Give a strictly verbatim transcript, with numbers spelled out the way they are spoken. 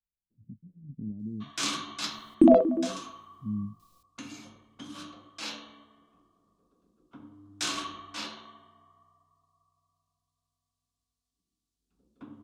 وبعدين مم.